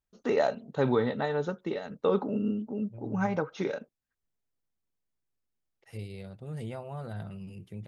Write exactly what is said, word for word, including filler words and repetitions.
Tiện, thời buổi hiện nay nó rất tiện, tôi cũng cũng Đúng cũng hay rồi. đọc truyện. Thì ờ, tôi nói thì do á là truyện